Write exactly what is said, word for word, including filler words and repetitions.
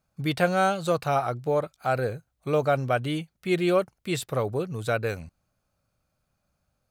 बिथाङा जधा आकबर आरो लगान बादि पीरियड पीसफ्रावबो नुजादों।